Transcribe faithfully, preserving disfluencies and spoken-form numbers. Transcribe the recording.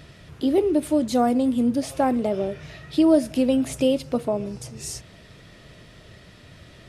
Even before joining Hindustan Lever, he was giving stage performances.